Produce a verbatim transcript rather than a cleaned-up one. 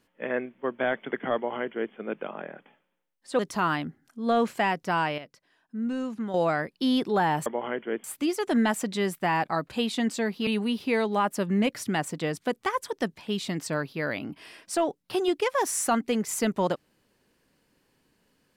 and we're back to the carbohydrates in the diet. So the time, low-fat diet, move more, eat less. Carbohydrates. These are the messages that our patients are hearing. We hear lots of mixed messages, but that's what the patients are hearing. So can you give us something simple that